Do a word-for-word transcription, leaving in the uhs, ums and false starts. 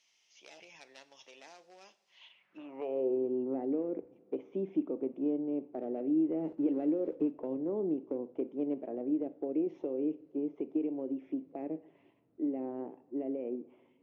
Hablamos del agua y del valor específico que tiene para la vida y el valor económico que tiene para la vida. Por eso es que se quiere modificar la, la ley.